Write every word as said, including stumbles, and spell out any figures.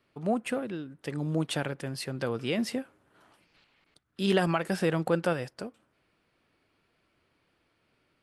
mucho, el- tengo mucha retención de audiencia y las marcas se dieron cuenta de esto